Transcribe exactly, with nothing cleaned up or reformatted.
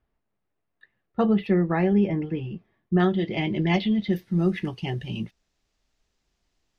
Publisher Riley and Lee mounted an imaginative promotional campaign.